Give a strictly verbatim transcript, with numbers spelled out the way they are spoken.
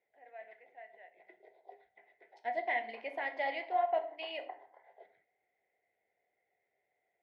घर वालों के साथ जा रही हूँ। अच्छा फैमिली के साथ जा रही हो तो आप अपनी